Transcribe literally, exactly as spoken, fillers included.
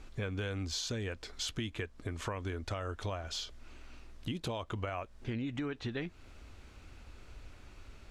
and then say it, speak it in front of the entire class. You talk about... Can you do it today?